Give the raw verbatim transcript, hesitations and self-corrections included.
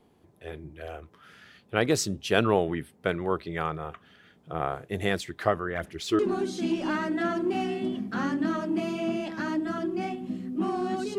And, um, and I guess in general, we've been working on a uh, enhanced recovery after surgery.